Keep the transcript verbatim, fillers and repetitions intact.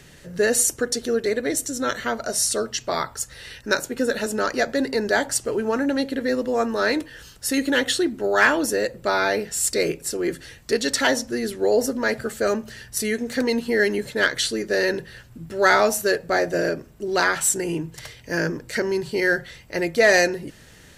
This particular database does not have a search box, and that's because it has not yet been indexed, but we wanted to make it available online so you can actually browse it by state. So we've digitized these rolls of microfilm so you can come in here and you can actually then browse it by the last name. Um, come in here, and again,